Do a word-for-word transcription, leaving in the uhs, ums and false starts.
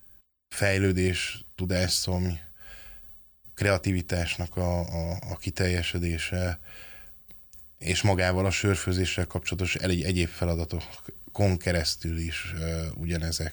fejlődés, tudásszomj, kreativitásnak a, a, a kiteljesedése, és magával a sörfőzéssel kapcsolatos elég egyéb feladatokon keresztül is uh, ugyanezek